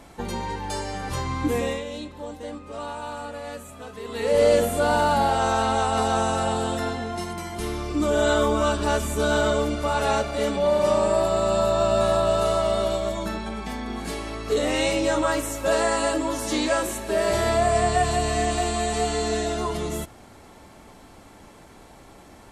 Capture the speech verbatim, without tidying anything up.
Vem contemplar esta beleza, não há razão para temor. Tenha mais fé nos dias teus.